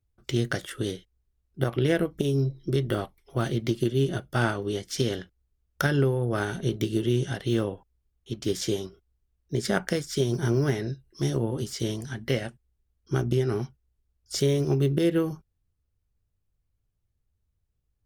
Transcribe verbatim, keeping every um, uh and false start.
tye ka cwer, dok lyeto piny bï dok wa i digiri apar wi acel ka luwo wa i digiri aryo i dye ceng. Ni cakke ceng angwen me o i ceng adek ma bino, ceng obibedo